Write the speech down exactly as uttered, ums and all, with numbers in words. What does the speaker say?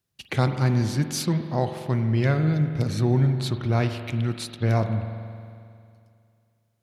Kann eine Sitzung auch von mehreren Personen zugleich genutzt werden?